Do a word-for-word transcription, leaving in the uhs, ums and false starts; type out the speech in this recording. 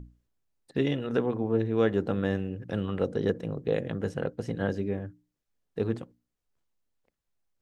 Sí, no te preocupes, igual yo también en un rato ya tengo que empezar a cocinar, así que te escucho.